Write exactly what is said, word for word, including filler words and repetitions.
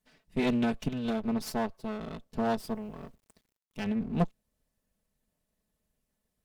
في ان كل منصات التواصل يعني